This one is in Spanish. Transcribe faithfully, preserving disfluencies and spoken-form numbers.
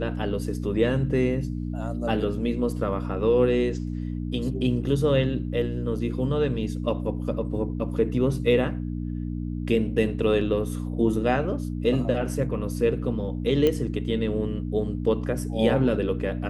a los estudiantes, Ándale. a los mismos trabajadores. In, incluso él, él nos dijo, uno de mis ob- ob- objetivos era que dentro de los juzgados, él Ajá. darse a conocer como él es el que tiene un, un podcast y Oh, habla de lo que